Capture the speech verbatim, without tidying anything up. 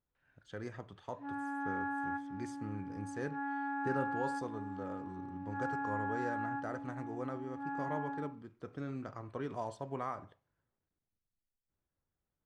شريحة بتتحط في في في جسم الإنسان، تقدر توصل ال- الموجات الكهربائية. إن أنت عارف إن إحنا جوانا بيبقى فيه كهرباء كده بتتنقل عن طريق الأعصاب والعقل.